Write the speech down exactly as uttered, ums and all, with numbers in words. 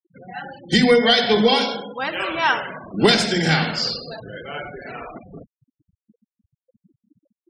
He went right to what? Westinghouse. Westinghouse.